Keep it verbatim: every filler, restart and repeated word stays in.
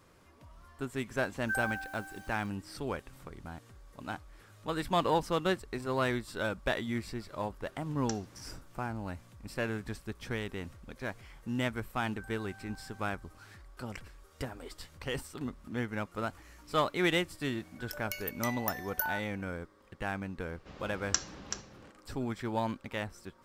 does the exact same damage as a diamond sword for you, mate. On that. What this mod also does is allows uh, better usage of the emeralds, finally, instead of just the trading, which I never find a village in survival. God damn it. Okay, so moving on for that. So here it is to just craft it normal like you would iron or a diamond or whatever tools you want, I guess, to